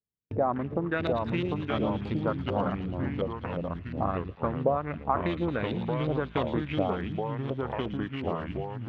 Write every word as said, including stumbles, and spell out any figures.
আমন্ত্রণ জানাচ্ছি সোমবার আটই জুলাই দুই হাজার চব্বিশ সাল